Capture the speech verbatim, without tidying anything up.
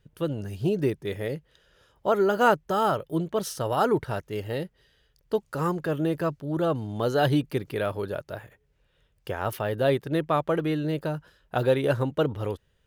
महत्व नहीं देते हैं और लगातार उन पर सवाल उठाते हैं तो काम करने का पूरा मज़ा ही किरकिरा हो जाता है। क्या फ़ायदा इतने पापड़ बेलने का अगर ये हम पर भरो